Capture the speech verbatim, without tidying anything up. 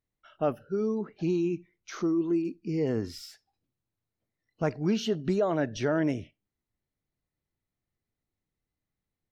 of who He truly is. Like we should be on a journey.